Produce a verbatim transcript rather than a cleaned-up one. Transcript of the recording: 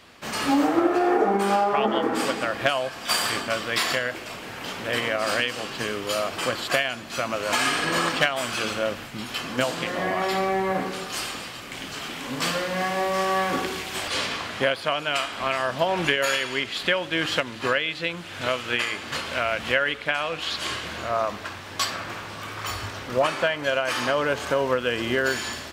problems with their health because they care, they are able to uh, withstand some of the challenges of milking a lot. Yes, on the on our home dairy, we still do some grazing of the uh, dairy cows. Um, one thing that I've noticed over the years